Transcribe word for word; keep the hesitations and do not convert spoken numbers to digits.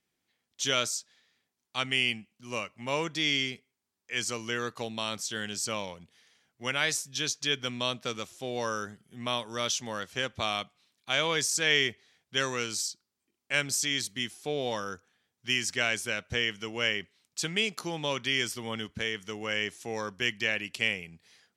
Just, I mean, look, Mo D is a lyrical monster in his own. When I just did the month of the four Mount Rushmore of hip hop, I always say there was M Cs before these guys that paved the way. To me, Kool Moe Dee is the one who paved the way for Big Daddy Kane.